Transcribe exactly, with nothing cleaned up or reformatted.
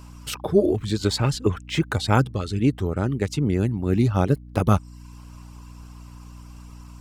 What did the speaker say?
مےٚ اوس خوف ز زٕ ساس أٹھ چہ کساد بازٲری دوران گژھ میٲنۍ مٲلی حالت تباہ۔